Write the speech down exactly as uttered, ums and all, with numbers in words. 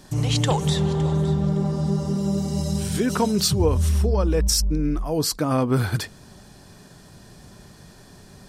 nicht tot. Willkommen zur vorletzten Ausgabe